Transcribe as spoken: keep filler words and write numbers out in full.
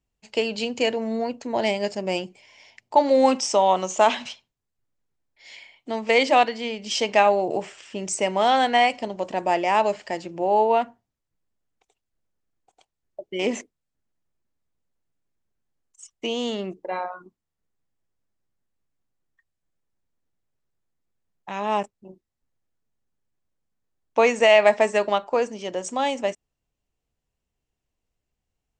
Fiquei o dia inteiro muito molenga também. Com muito sono, sabe? Não vejo a hora de, de chegar o, o fim de semana, né? Que eu não vou trabalhar, vou ficar de boa. Sim, pra... Ah, pois é, vai fazer alguma coisa no Dia das Mães? Vai...